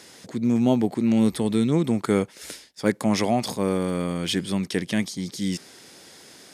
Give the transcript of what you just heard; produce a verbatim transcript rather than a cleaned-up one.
Beaucoup de mouvements, beaucoup de monde autour de nous. Donc, euh, c'est vrai que quand je rentre, euh, j'ai besoin de quelqu'un qui... qui